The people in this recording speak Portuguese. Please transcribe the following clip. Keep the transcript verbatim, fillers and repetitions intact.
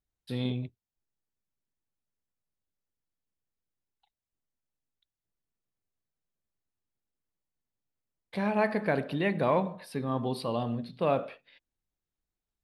Sim. Caraca, cara, que legal que você ganhou uma bolsa lá, muito top.